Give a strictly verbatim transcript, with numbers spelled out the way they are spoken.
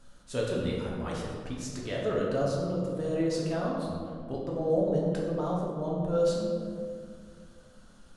Certainly I might have pieced together a dozen of the various accounts and put them all into the mouth of one person.